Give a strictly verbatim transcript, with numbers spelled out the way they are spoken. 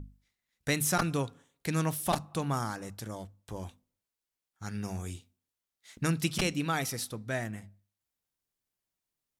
pensando che non ho fatto male troppo a noi. Non ti chiedi mai se sto bene?